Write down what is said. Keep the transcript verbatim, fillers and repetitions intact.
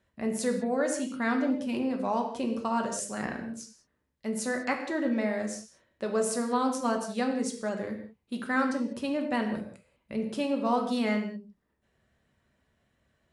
And Sir Bors he crowned him king of all King Claudas' lands. And Sir Ector de Maris, that was Sir Launcelot's youngest brother, he crowned him king of Benwick, and king of all Guienne.